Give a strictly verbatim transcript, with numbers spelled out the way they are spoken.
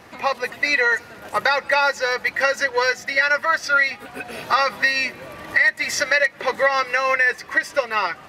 public theater about Gaza because it was the anniversary of the anti-Semitic pogrom known as Kristallnacht.